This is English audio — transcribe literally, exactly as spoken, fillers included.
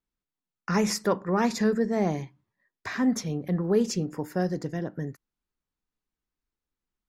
I stopped right over there, panting and waiting for further developments.